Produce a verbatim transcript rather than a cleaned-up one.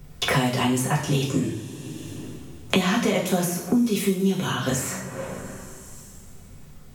eines Athleten. Er hatte etwas Undefinierbares.